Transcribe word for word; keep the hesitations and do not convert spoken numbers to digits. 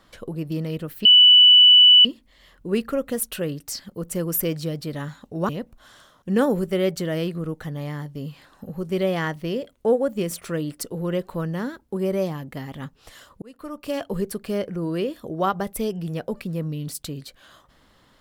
Ugithie Nairobi wikoroke straight utegucenjia njira no uhuthire njira ya iguru kana ya thi. Uhuthire ya thi uguthie straight uhure kona ugere ya Ngara. Wikoroke uhituke Rui wambate nginya ukinye main stage.